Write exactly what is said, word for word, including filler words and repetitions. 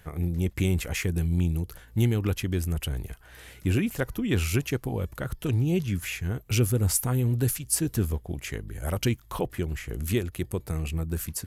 nie pięć a siedem minut, nie miał dla ciebie znaczenia. Jeżeli traktujesz życie po łebkach, to nie dziw się, że wyrastają deficyty wokół ciebie, a raczej kopią się wielkie, potężne deficyty.